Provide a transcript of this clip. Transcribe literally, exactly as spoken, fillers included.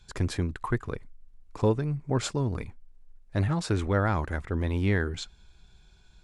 is consumed quickly, clothing more slowly, and houses wear out after many years.